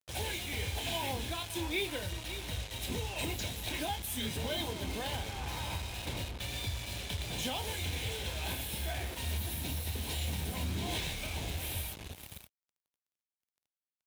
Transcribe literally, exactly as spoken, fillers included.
Oh, got too eager. Gutsy play with the grab. Jump.